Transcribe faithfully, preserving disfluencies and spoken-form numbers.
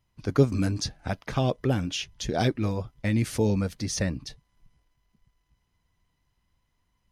The government had carte blanche to outlaw any form of dissent.